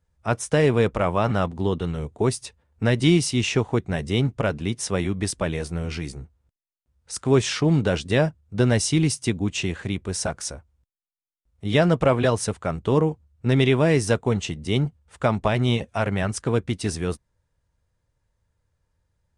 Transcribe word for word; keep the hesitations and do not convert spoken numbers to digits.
отстаивая права на обглоданную кость, надеясь еще хоть на день продлить свою бесполезную жизнь. Сквозь шум дождя доносились тягучие хрипы сакса. Я направлялся в контору, намереваясь закончить день в компании армянского пятизвездного